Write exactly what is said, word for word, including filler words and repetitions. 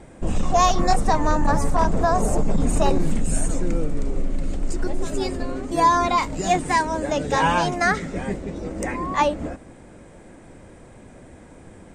Y ahí nos tomamos fotos y selfies. Y ahora ya estamos de camino. Ahí.